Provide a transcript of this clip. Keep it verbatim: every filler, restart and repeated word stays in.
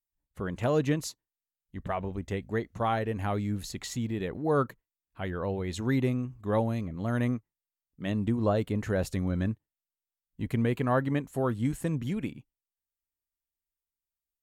For intelligence, you probably take great pride in how you've succeeded at work, how you're always reading, growing, and learning. Men do like interesting women. You can make an argument for youth and beauty.